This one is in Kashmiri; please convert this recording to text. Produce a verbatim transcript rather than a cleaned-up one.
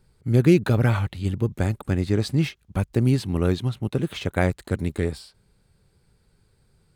مےٚ گٔیۍ گھبراہٹ ییٚلہ بہٕ بینک منیجرس نش بدتمیز ملٲزمس متعلق شکایت کرنہِ گٔیس۔